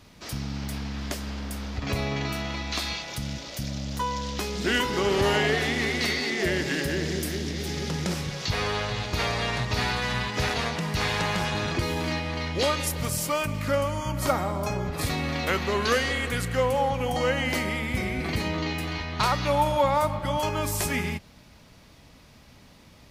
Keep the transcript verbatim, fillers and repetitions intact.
In the rain, once the sun comes out and the rain is gone away, I know I'm gonna see